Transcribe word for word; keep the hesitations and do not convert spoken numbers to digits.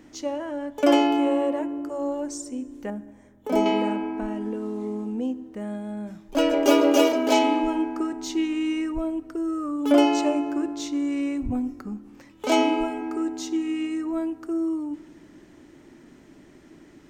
escucha cualquiera cosita de la palomita. Chihuanco, chihuanco, machaico, chihuanco, chihuanco, chihuanco.